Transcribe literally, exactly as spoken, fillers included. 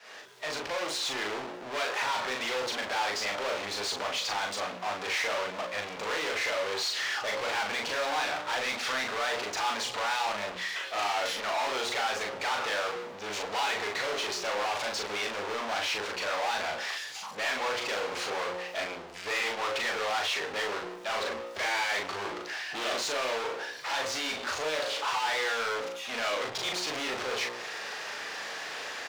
As opposed to what happened, the ultimate bad example, I've used this a bunch of times on, on this show and, and the radio show, is like what happened in Carolina. I think Frank Reich and Thomas Brown and uh, you know all those guys that got there, there's a lot of good coaches that were offensively in the room last year for Carolina. They hadn't worked together before, and they didn't work together last year. They were that was a bad group. Yeah. And so I see Cliff hire, you know, keep Stevie the coach.